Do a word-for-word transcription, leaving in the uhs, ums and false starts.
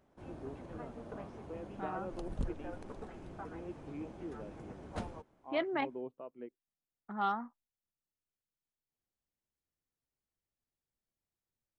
यार मैं दोस्त आप ले। हाँ